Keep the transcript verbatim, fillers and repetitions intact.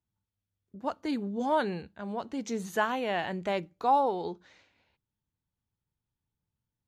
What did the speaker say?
what they want and what they desire and their goal